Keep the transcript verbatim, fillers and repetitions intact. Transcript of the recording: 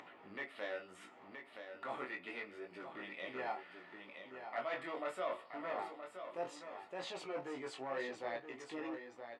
Knicks fans, Knicks fans going to games and just being angry. Yeah. Just being angry. Yeah. I might do it myself. Who knows? Myself. That's Who knows? That's just my biggest worry is that it's getting.